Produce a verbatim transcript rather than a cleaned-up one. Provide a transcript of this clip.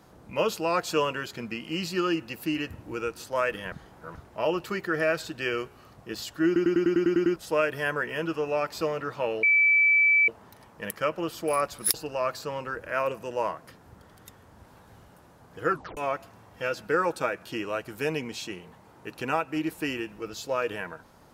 Most lock cylinders can be easily defeated with a slide hammer. All the tweaker has to do is screw the slide hammer into the lock cylinder hole in a couple of swats with the lock cylinder out of the lock. The Hertz lock has a barrel type key like a vending machine. It cannot be defeated with a slide hammer.